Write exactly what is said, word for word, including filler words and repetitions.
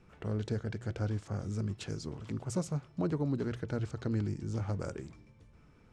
tutawaletea katika taarifa za michezo. Lakini kwa sasa moja kwa moja katika taarifa kamili za habari.